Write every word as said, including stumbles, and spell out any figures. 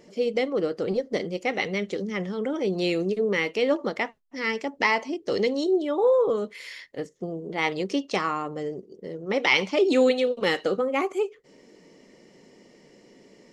Khi đến một độ tuổi nhất định thì các bạn nam trưởng thành hơn rất là nhiều, nhưng mà cái lúc mà cấp hai, cấp ba thấy tụi nó nhí nhố, ờ, làm những cái trò mà, ờ, mấy bạn thấy vui nhưng mà tụi con gái thấy